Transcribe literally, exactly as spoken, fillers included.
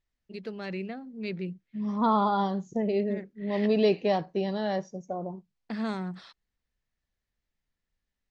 ये तुम्हारी ना मे बी। हाँ सही। मम्मी लेके आती है ना ऐसा सारा। हाँ।